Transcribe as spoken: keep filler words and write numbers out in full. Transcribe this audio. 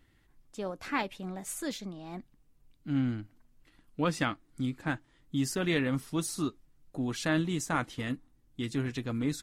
就太平了四十年。嗯，我想你看，以色列人服侍古珊利萨田，也就是这个美索